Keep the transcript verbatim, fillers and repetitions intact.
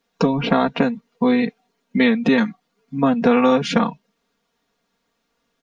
东沙镇为缅甸曼德勒省